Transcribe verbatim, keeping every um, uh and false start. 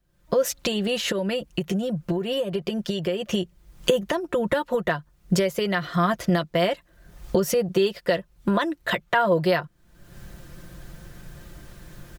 उस TV show में इतनी बुरी एडिटिंग की गई थी, एकदम टूटा फूटा, जैसे न हाथ न पैर। उसे देखकर मन खट्टा हो गया।